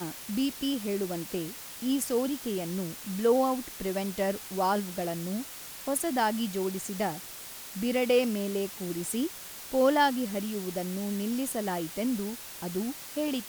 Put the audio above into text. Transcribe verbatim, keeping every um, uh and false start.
BP ಹೇಳುವಂತೆ ಈ ಸೋರಿಕೆಯನ್ನು ಬ್ಲೊಔಟ್ ಪ್ರಿವೆಂಟರ್ ವಾಲ್ವ್‌ಗಳನ್ನು ಹೊಸದಾಗಿ ಜೋಡಿಸಿದ ಬಿರಡೆ ಮೇಲೆ ಕೂರಿಸಿ ಪೋಲಾಗಿ ಹರಿಯುವುದನ್ನು ನಿಲ್ಲಿಸಲಾಯಿತೆಂದು ಅದು ಹೇಳಿತು.